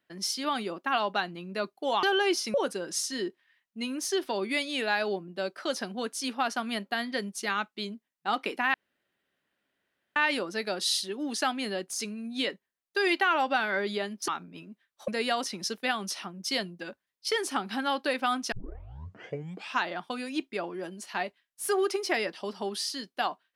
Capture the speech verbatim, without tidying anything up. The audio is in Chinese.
很希望有大老板您的挂这类型，或者是您是否愿意来我们的课程或计划上面担任嘉宾，然后给大家大家有这个实务上面的经验。对于大老板而言，假名的邀请是非常常见的。现场看到对方讲澎湃，然后又一表人才，似乎听起来也头头是道，